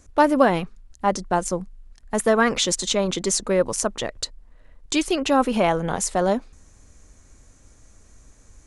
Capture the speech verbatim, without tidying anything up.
By the way, added Basil, as though anxious to change a disagreeable subject, do you think Jarvey Hale a nice fellow?